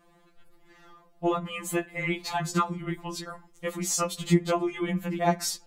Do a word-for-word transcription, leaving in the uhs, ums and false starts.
Well, it means that a times w equals zero. If we substitute w in for the x,